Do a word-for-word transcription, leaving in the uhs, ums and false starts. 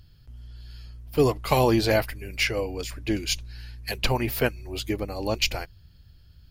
Philip Cawley's afternoon show was reduced, and Tony Fenton was given a lunchtime.